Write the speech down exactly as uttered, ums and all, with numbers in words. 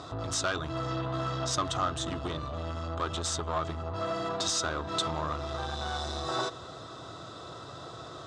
In sailing, sometimes you win by just surviving to sail tomorrow.